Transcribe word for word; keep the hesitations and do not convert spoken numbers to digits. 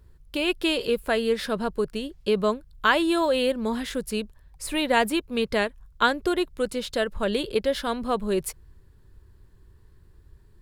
কেকেএফআইয়ের সভাপতি এবং আইওএর মহাসচিব শ্রী রাজীব মেটার আন্তরিক প্রচেষ্টার ফলেই এটা সম্ভব হয়েছে।